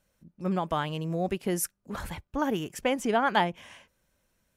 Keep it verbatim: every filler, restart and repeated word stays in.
I'm not buying any more because, well, they're bloody expensive, aren't they?